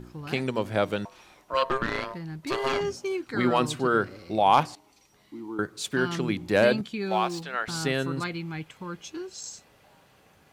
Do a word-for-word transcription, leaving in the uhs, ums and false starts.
Collect. Kingdom of heaven. Been a busy girl we once were today. lost. We were spiritually um, dead, thank you, lost in our uh, sins. For lighting my torches.